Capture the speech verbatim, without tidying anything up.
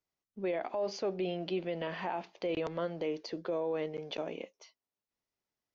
We are also being given a half day on Monday to go and enjoy it.